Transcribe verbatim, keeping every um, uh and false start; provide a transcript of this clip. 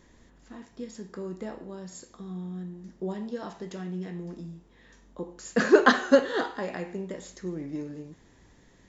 five years ago that was on one year after joining M O E !oops! I I think that's too revealing